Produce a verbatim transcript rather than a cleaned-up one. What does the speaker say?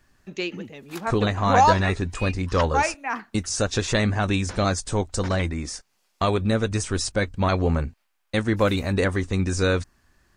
date with him. You have Kule High donated twenty dollars. Right now. It's such a shame how these guys talk to ladies. I would never disrespect my woman. Everybody and everything deserves